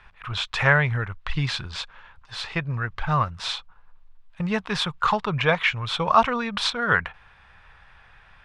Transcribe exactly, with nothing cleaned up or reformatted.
It was tearing her to pieces, this hidden repellence. And yet this occult objection was so utterly absurd.